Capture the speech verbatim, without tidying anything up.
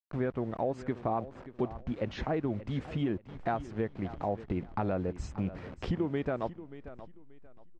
Wertungen ausgefahren und die Entscheidung, die fiel erst wirklich auf den allerletzten Kilometern.